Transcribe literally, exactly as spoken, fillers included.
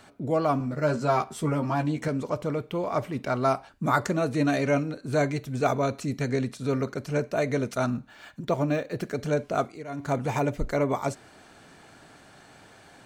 ጎላም ረዛ ሱሌማኒ ከም ዝቀተለቶ አፍሊጣላ ማዕከና ዜና ኢራን ዛጊት ብዛዕባቲ ተገሊጽ ዘሎ ቅትለት አይገለጻን እንተኾነ እቲ ቅትለት ኣብ ኢራን ካብ ዝሓለፈ ቀረበ